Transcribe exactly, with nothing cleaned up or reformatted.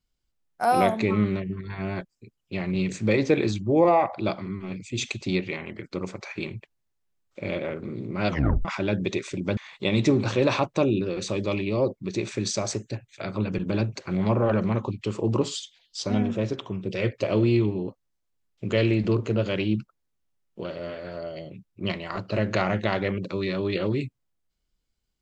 اه لكن ما آه، يعني في بقية الأسبوع لا، ما فيش كتير يعني بيفضلوا فاتحين. آه، أغلب المحلات بتقفل بدري. يعني أنت متخيلة حتى الصيدليات بتقفل الساعة ستة في أغلب البلد. أنا مرة لما أنا كنت في قبرص السنة اللي مم. فاتت كنت تعبت قوي و- وجالي دور كده غريب، و يعني قعدت أرجع رجع جامد قوي قوي قوي.